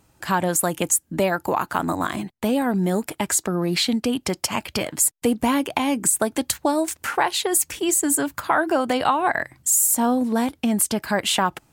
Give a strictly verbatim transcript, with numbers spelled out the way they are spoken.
like it's their guac on the line. They are milk expiration date detectives. They bag eggs like the twelve precious pieces of cargo they are. So let Instacart shop